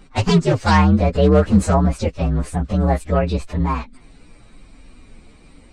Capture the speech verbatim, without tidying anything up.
I think you'll find that they will console Mister Finn with something less gorgeous than that.